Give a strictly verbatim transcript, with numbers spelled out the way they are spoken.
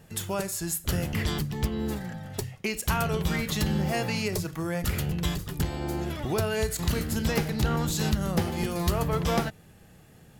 Twice as thick, it's out of reach and heavy as a brick. Well, it's quick to make a notion of your overgrown